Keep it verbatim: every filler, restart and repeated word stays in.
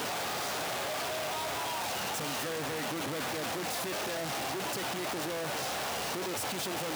Some very, very good work there, good fit there, good technique as well, good execution from